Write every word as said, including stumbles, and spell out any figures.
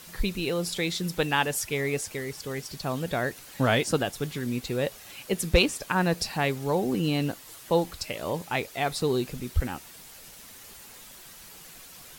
creepy illustrations, but not as scary as scary stories to tell in the dark. Right. So that's what drew me to it. It's based on a Tyrolean folk tale. I absolutely could be pronounced.